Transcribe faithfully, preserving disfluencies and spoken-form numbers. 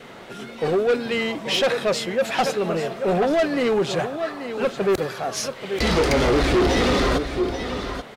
هو اللي يشخص ويفحص المريض وهو اللي يوجه للطبيب الخاص.